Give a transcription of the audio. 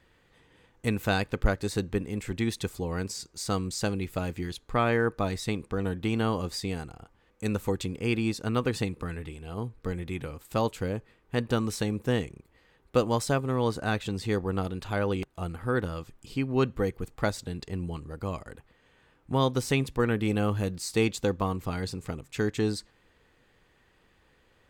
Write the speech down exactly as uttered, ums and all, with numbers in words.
In fact, the practice had been introduced to Florence some seventy-five years prior by Saint Bernardino of Siena. In the fourteen eighties, another Saint Bernardino, Bernardino of Feltre, had done the same thing. But while Savonarola's actions here were not entirely unheard of, he would break with precedent in one regard. While the Saints Bernardino had staged their bonfires in front of churches,